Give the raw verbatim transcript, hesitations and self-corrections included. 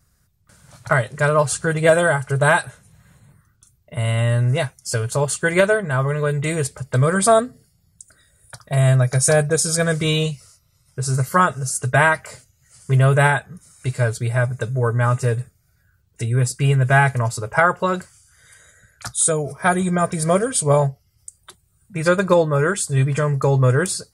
Alright, got it all screwed together after that. And yeah, so it's all screwed together. Now what we're going to go ahead and do is put the motors on. And like I said, this is going to be, this is the front, this is the back. We know that because we have the board mounted, the U S B in the back and also the power plug. So how do you mount these motors? Well, these are the gold motors, the Nubidrone gold motors,